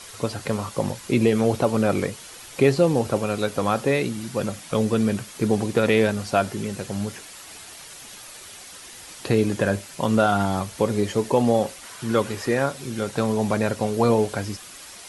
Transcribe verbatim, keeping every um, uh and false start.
cosas que más como. Y le me gusta ponerle queso, me gusta ponerle tomate y bueno, algún condimento, tipo un poquito de orégano, sal, pimienta, como mucho. Sí, literal. Onda, porque yo como lo que sea y lo tengo que acompañar con huevo casi